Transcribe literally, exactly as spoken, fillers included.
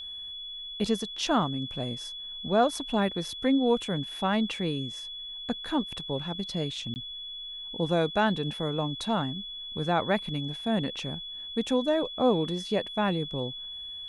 It is a charming place, well supplied with spring water and fine trees, a comfortable habitation. Although abandoned for a long time, without reckoning the furniture, which although old is yet valuable,